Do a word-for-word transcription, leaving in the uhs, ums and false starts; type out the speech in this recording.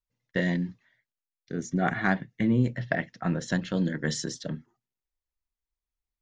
then does not have any effect on the central nervous system.